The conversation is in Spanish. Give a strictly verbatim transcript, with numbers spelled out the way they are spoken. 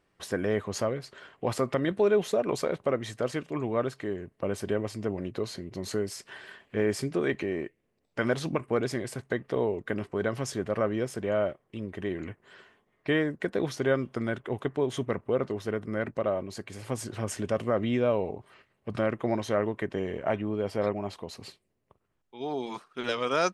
esté lejos, ¿sabes? O hasta también podría usarlo, ¿sabes? Para visitar ciertos lugares que parecerían bastante bonitos. Entonces, eh, siento de que tener superpoderes en este aspecto que nos podrían facilitar la vida sería increíble. ¿Qué, qué te gustaría tener o qué po- superpoder te gustaría tener para, no sé, quizás faci- facilitar la vida o, o tener como, no sé, algo que te ayude a hacer algunas cosas? Uh, la verdad.